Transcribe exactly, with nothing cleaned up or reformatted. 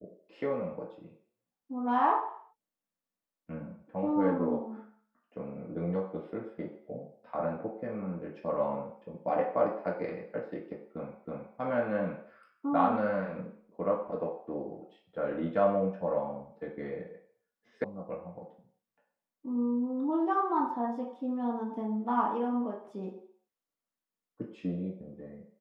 키우는 거지. 그래? 음. 평소에도 음. 좀 능력도 쓸 수 있고 다른 포켓몬들처럼 좀 빠릿빠릿하게 할 수 있게끔 끔 하면은 음. 나는 도랄파덕도 진짜 리자몽처럼 되게 생각을 하거든. 음, 훈련만 잘 시키면은 된다. 이런 거지. 그치. 근데